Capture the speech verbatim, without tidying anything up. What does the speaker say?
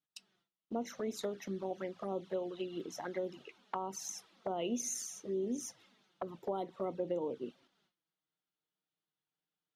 Much research involving probability is under the auspices of applied probability.